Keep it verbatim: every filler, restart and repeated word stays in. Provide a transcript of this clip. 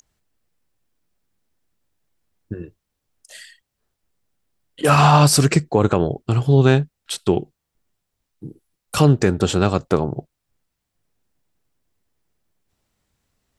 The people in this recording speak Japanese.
うん。いやー、それ結構あるかも。なるほどね。ちょっと、観点としてはなかったかも。